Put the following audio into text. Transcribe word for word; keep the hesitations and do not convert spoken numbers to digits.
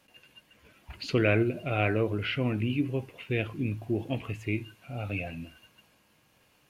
Solal a alors le champ libre pour faire une cour empressée à Ariane.